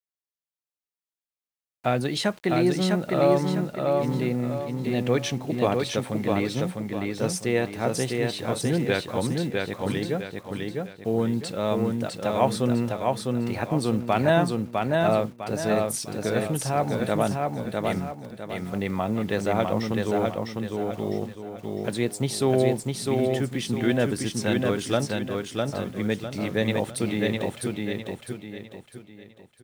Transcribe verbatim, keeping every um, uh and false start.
Also, ich habe Also, ich gelesen, habe gelesen, ich ähm, habe gelesen, in den ähm, in in der deutschen den in Gruppe der hatte ich deutschen davon Gruppe hatte ich gelesen, davon gelesen, dass der dass der tatsächlich aus Nürnberg tatsächlich aus kommt, Nürnberg der kommt, Kollege. der Kollege. Und, ähm, da Und, da war auch so ähm, da 'n da war auch so die 'n hatten so 'n die hatten Banner, so 'n Banner, äh, das sie Banner, jetzt das sie geöffnet jetzt haben und da geöffnet waren haben und da eben waren da eben von dem Mann und der von sah dem halt auch Mann und schon der sah so halt auch schon so so so also, jetzt nicht also, so jetzt nicht wie die so typischen so typischen Dönerbesitzer in Deutschland Dönerbesitzer in Deutschland, äh, wie man die die werden ja oft so die die oft so die oft so die